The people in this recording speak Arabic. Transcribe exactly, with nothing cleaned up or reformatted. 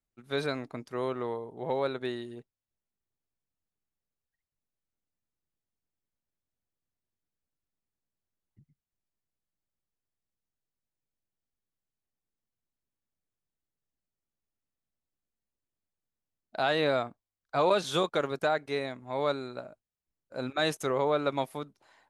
الفيجن كنترول، وهو اللي بي ايوه، هو الجوكر بتاع الجيم، هو ال- المايسترو، هو اللي المفروض